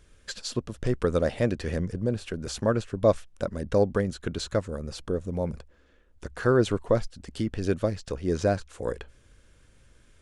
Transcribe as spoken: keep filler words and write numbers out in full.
The slip of paper that I handed to him administered the smartest rebuff that my dull brains could discover on the spur of the moment. The cur is requested to keep his advice till he is asked for it.